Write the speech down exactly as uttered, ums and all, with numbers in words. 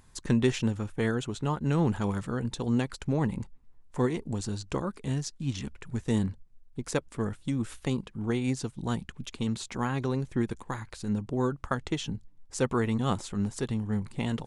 Its condition of affairs was not known, however, until next morning, for it was as dark as Egypt within, except for a few faint rays of light which came straggling through the cracks in the board partition separating us from the sitting-room candle.